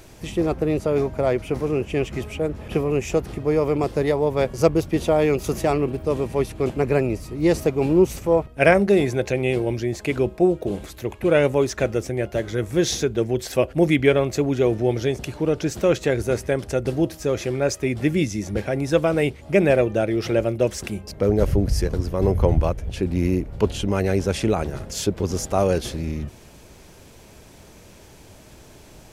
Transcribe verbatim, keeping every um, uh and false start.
Praktycznie na terenie całego kraju, przewożąc ciężki sprzęt, przewożąc środki bojowe, materiałowe, zabezpieczając socjalno-bytowe wojsko na granicy. Jest tego mnóstwo. Rangę i znaczenie łomżyńskiego pułku w strukturach wojska docenia także wyższe dowództwo, mówi biorący udział w łomżyńskich uroczystościach zastępca dowódcy osiemnastej Dywizji Zmechanizowanej generał Dariusz Lewandowski. Spełnia funkcję tak zwaną kombat, czyli podtrzymania i zasilania. Trzy pozostałe, czyli